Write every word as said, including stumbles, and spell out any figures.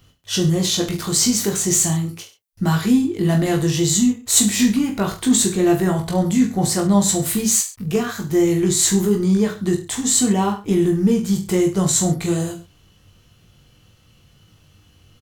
Genèse chapitre six, verset cinq. Marie, la mère de Jésus, subjuguée par tout ce qu'elle avait entendu concernant son fils, gardait le souvenir de tout cela et le méditait dans son cœur.